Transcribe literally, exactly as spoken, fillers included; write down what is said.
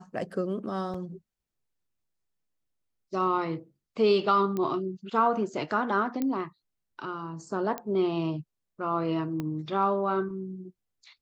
lại cứng. Uh... Rồi, thì còn một rau thì sẽ có đó chính là uh, salad nè, rồi um, rau um,